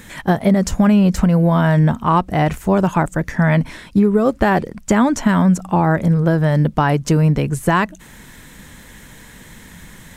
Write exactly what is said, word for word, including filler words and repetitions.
Uh, in a twenty twenty-one op-ed for the Hartford Courant, you wrote that downtowns are enlivened by doing the exact